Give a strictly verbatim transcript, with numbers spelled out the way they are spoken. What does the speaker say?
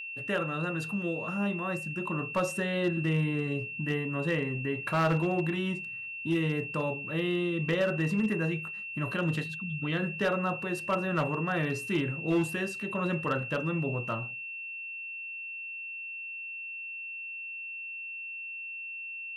alternas, o sea, no es como, ay, me voy a vestir de color pastel, de, de no sé, de cargo gris y de top eh, verde, ¿sí me entiendes? Así, sino que la muchacha es como muy alterna, pues, parte de la forma de vestir. ¿O ustedes qué conocen por alterno en Bogotá?